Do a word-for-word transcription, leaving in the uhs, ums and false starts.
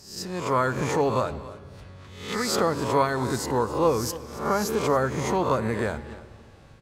Set dryer control button. To restart the dryer with its door closed, press the dryer control button again.